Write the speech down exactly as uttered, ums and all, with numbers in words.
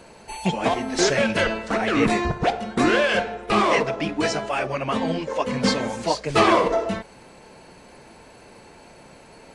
So I did the same. I did it. And the beat whizzify one of my own fucking songs. Fucking dope.